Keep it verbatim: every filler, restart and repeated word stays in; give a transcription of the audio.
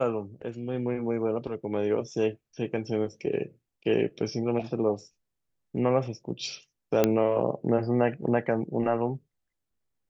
Claro, es muy, muy, muy bueno, pero como digo, sí hay, sí hay canciones que, que pues simplemente los, no las escucho. O sea, no, no es una, una can- un álbum